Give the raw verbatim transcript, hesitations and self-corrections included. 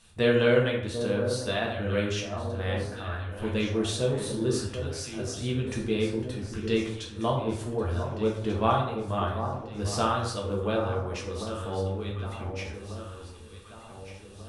Their learning disturbs the admiration of mankind, for they were so solicitous as even to be able to predict long beforehand, with divining mind, the signs of the weather which was to follow in the future.